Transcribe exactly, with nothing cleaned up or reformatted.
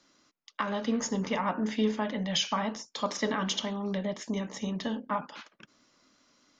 Allerdings nimmt die Artenvielfalt in der Schweiz trotz den Anstrengungen der letzten Jahrzehnte ab.